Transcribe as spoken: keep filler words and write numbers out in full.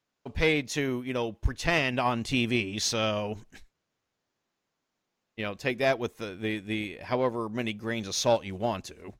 paid to, you know, pretend on T V, so, you know, take that with the, the, the however many grains of salt you want to.